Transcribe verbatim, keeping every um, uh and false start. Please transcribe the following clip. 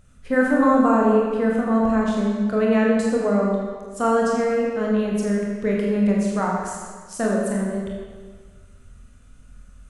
Pure from all body, pure from all passion, going out into the world, solitary, unanswered, breaking against rocks, so it sounded.